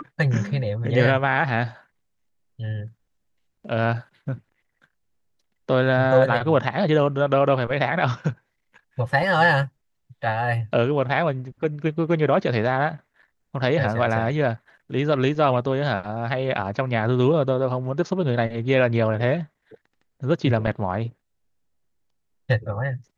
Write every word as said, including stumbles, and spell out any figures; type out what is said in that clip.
có nhiều khái niệm vậy Nhiều nha. drama á hả? Ừ. Ờ, tôi Còn là tôi làm có thì một tháng rồi chứ đâu đâu đâu phải mấy tháng đâu. một tháng thôi à? Trời ơi. Ừ, cái một tháng mà có, có, có, có nhiều đó chuyện xảy ra đó. Không thấy Trời hả, gọi trời là trời. ấy như là lý do lý do mà tôi hả hay ở trong nhà tôi rú là tôi, tôi không muốn tiếp xúc với người này người kia là nhiều là thế, rất chi là mệt mỏi. Mệt mỏi à.